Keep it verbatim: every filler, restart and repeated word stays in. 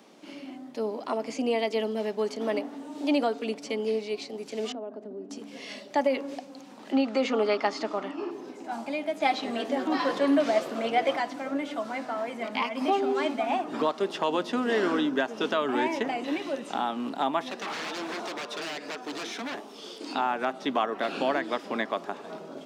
তো আমাকে সিনিয়ররা যেরকমভাবে বলছেন, মানে যিনি গল্প লিখছেন, যিনি ডিরেকশন দিচ্ছেন, আমি সবার কথা বলছি, তাদের নির্দেশ অনুযায়ী কাজটা করার। আঙ্কেলের কাছে আসি, মেয়ে তো এখন প্রচন্ড ব্যস্ত, মেগাতে কাজ করার মানে সময় পাওয়াই যায় না, এখন সময় দেয়। গত ছ বছরের ওই ব্যস্ততাও রয়েছে। আমার সাথে বছরে একবার পুজোর সময় আর রাত্রি বারোটার পর একবার ফোনে কথা হয়।